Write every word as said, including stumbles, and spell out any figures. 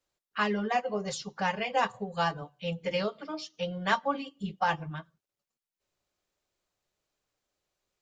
A lo largo de su carrera ha jugado, entre otros, en Napoli y Parma.